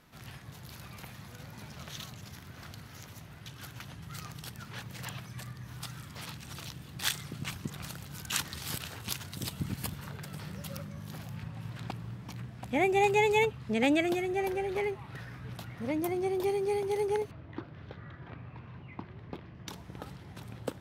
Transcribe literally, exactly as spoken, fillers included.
Jalan, jalan, jalan, jalan, jalan, jalan, jalan, jalan, jalan, jalan, jalan, jalan, jalan, jalan, jalan, jalan, jalan.